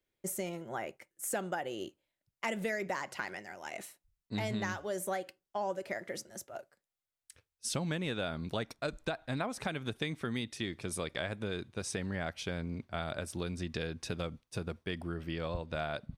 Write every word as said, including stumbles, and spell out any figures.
missing like somebody at a very bad time in their life. Mm-hmm. And that was like all the characters in this book. So many of them, like uh, that, and that was kind of the thing for me too, because like I had the the same reaction uh, as Lindsay did to the to the big reveal that